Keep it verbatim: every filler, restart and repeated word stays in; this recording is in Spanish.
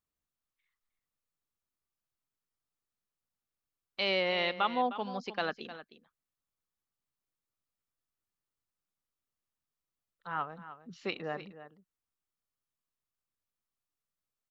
Eh, vamos con música latina. A ver, sí, dale.